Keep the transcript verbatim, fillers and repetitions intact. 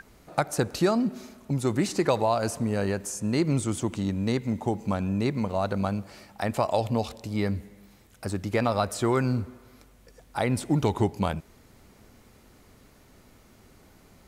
akzeptieren. Umso wichtiger war es mir jetzt neben Suzuki, neben Koopman, neben Rademann einfach auch noch die, also die Generation eins unter Koopman.